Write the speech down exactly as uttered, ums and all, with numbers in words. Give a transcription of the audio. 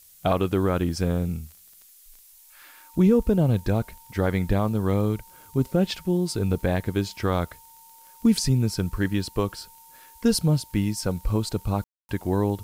out of the Ruddy's Inn. We open on a duck driving down the road with vegetables in the back of his truck. We've seen this in previous books. This must be some post-apocalyptic world